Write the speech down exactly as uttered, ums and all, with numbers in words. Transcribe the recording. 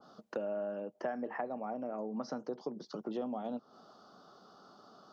ت تعمل حاجة معيّنة أو مثلًا تدخل باستراتيجية معيّنة